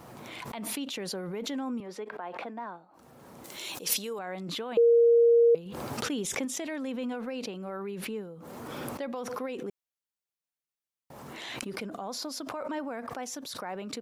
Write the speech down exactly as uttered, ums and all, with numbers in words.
and features original music by Canal. If you are enjoying, please consider leaving a rating or a review. They're both greatly. You can also support my work by subscribing to